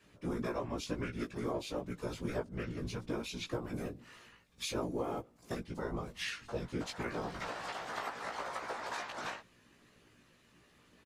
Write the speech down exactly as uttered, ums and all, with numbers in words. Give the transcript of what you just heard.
doing that almost immediately also, because we have millions of doses coming in. So uh, thank you very much. Thank you. It's good help.